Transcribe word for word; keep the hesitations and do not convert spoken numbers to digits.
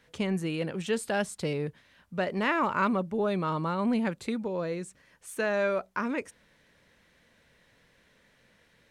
Kenzie, and it was just us two. But now I'm a boy mom. I only have two boys, so I'm excited.